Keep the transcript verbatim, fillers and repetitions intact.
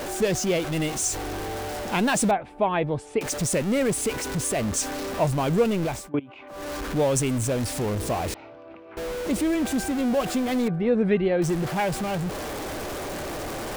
thirty-eight minutes. And that's about five or six percent, nearer six percent of my running last week was in zones four and five. If you're interested in watching any of the other videos in the Paris Marathon,